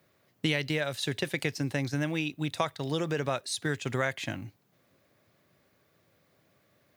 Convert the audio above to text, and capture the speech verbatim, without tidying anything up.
the idea of certificates and things, and then we we talked a little bit about spiritual direction.